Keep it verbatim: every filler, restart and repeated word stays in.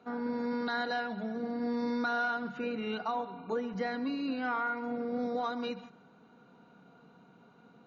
أن لهم ما في الأرض جميعا ومثله